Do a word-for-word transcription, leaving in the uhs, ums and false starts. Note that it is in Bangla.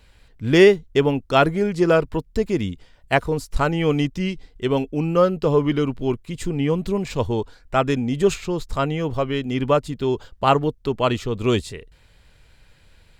লেহ এবং কার্গিল জেলার প্রত্যেকেরই এখন স্থানীয় নীতি এবং উন্নয়ন তহবিলের উপর কিছু নিয়ন্ত্রণ সহ তাদের নিজস্ব স্থানীয়ভাবে নির্বাচিত পার্বত্য পরিষদ রয়েছে।